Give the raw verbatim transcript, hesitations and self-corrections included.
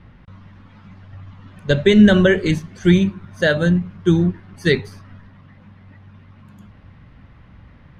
The pin number is three seven two six.